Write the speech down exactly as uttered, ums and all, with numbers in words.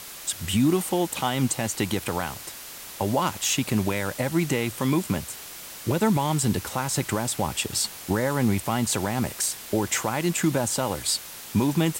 It's a beautiful, time-tested gift around. A watch she can wear every day for movement. Whether mom's into classic dress watches, rare and refined ceramics, or tried-and-true bestsellers, Movement